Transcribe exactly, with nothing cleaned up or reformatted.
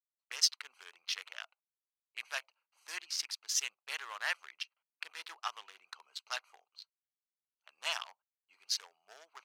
best converting checkout. In fact, thirty-six percent better on average compared to other leading commerce platforms. And now, you can sell more with